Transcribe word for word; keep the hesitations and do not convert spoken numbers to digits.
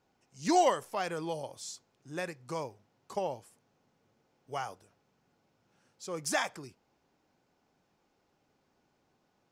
Your fighter lost. Let it go. Cough. Wilder. So exactly.